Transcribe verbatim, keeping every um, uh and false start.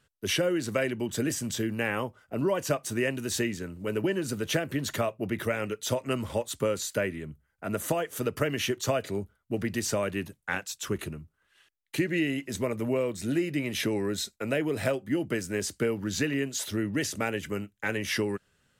The show is available to listen to now and right up to the end of the season, when the winners of the Champions Cup will be crowned at Tottenham Hotspur Stadium and the fight for the Premiership title will be decided at Twickenham. Q B E is one of the world's leading insurers and they will help your business build resilience through risk management and insurance.